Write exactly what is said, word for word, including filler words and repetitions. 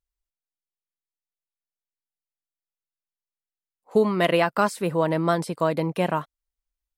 Hummeri ja kasvihuonemansikoiden kera.